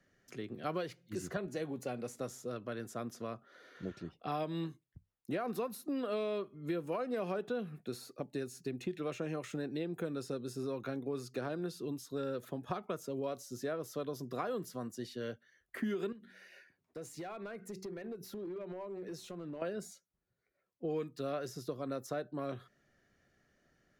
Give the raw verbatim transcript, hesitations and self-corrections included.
legen. Aber ich, es kann sehr gut sein, dass das äh, bei den Suns war. Wirklich. Ähm, ja, ansonsten, äh, wir wollen ja heute, das habt ihr jetzt dem Titel wahrscheinlich auch schon entnehmen können, deshalb ist es auch kein großes Geheimnis, unsere vom Parkplatz Awards des Jahres zwanzig dreiundzwanzig äh, küren. Das Jahr neigt sich dem Ende zu, übermorgen ist schon ein neues. Und da ist es doch an der Zeit, mal